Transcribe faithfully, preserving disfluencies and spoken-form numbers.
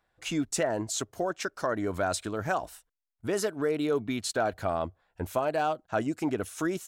Q ten supports your cardiovascular health. Visit radio beats dot com and find out how you can get a free